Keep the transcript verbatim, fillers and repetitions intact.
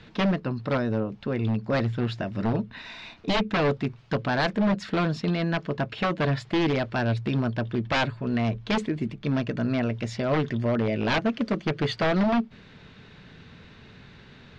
και με τον πρόεδρο του Ελληνικού Ερυθρού Σταυρού. Είπε ότι το παράρτημα της Φλόρενς είναι ένα από τα πιο δραστήρια παραρτήματα που υπάρχουν και στη Δυτική Μακεδονία αλλά και σε όλη τη Βόρεια Ελλάδα, και το διαπιστώνουμε